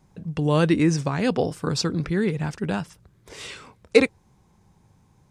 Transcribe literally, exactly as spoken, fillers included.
blood is viable for a certain period after death. It